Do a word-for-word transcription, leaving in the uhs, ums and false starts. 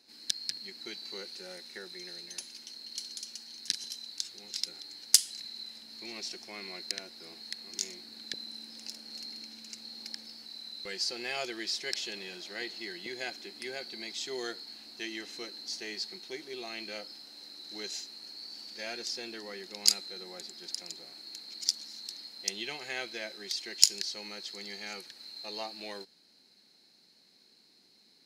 you could put uh, carabiner in there. Who wants to, who wants to climb like that though? I mean, anyway, so now the restriction is right here. You have to, you have to make sure that your foot stays completely lined up with that ascender while you're going up, otherwise it just comes off. And you don't have that restriction so much when you have a lot more